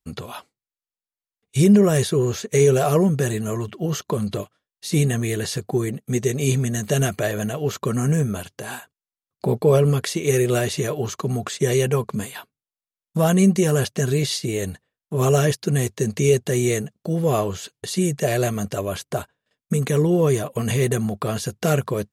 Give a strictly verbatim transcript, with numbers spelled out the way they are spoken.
uskontoa. Hindulaisuus ei ole alun perin ollut uskonto siinä mielessä kuin miten ihminen tänä päivänä uskonnon ymmärtää, kokoelmaksi erilaisia uskomuksia ja dogmeja, vaan intialaisten rissien, valaistuneiden tietäjien kuvaus siitä elämäntavasta, minkä luoja on heidän mukaansa tarkoittanut